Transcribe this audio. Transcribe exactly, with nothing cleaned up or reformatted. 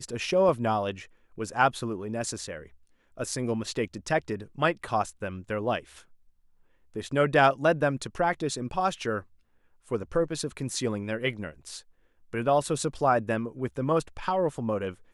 a show of knowledge was absolutely necessary. A single mistake detected might cost them their life. This no doubt led them to practice imposture for the purpose of concealing their ignorance, but it also supplied them with the most powerful motive